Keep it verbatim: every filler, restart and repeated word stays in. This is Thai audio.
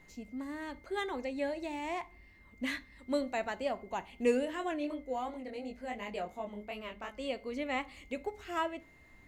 คิดมากเพื่อนออกจะเยอะแยะนะมึงไปปาร์ตี้กับกูก่อนหรือถ้าวันนี้มึงกลัวว่ามึงจะไม่มีเพื่อนนะเดี๋ยวพอมึงไปงานปาร์ตี้กับกูใช่ไหมเดี๋ยวกูพาไป